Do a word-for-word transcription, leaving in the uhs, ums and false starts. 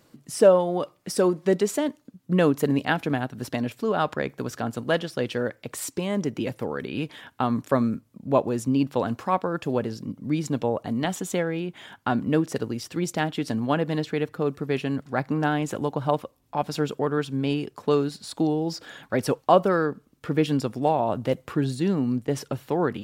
So, so the dissent notes that in the aftermath of the Spanish flu outbreak, the Wisconsin legislature expanded the authority um, from what was needful and proper to what is reasonable and necessary, um, notes that at least three statutes and one administrative code provision recognize that local health officers' orders may close schools, right? So other provisions of law that presume this authority